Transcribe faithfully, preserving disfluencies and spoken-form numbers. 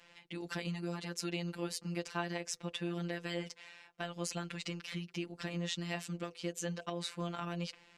Die Ukraine gehört ja zu den größten Getreideexporteuren der Welt. Weil Russland durch den Krieg die ukrainischen Häfen blockiert, sind Ausfuhren aber nicht